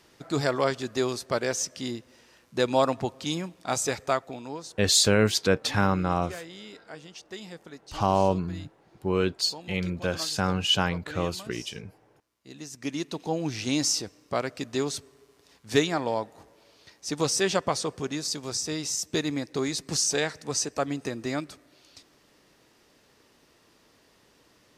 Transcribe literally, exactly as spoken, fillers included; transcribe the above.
Que o relógio de Deus parece que demora um pouquinho a acertar conosco. It serves the town of Palmwood in the Sunshine Coast region. Eles gritam com urgência para que Deus venha logo. Se você já passou por isso, se você experimentou isso, por certo, você está me entendendo.